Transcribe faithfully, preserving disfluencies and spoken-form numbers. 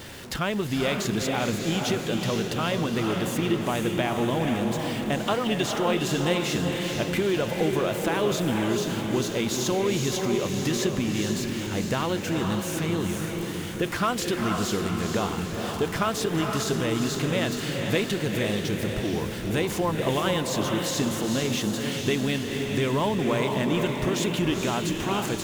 Time of the Exodus out of Egypt until the time when they were defeated by the Babylonians and utterly destroyed as a nation, a period of over a thousand years, was a sorry history of disobedience, idolatry, and then failure. They're constantly deserting their God. They're constantly disobeying His commands. They took advantage of the poor. They formed alliances with sinful nations. They went their own way and even persecuted God's prophets.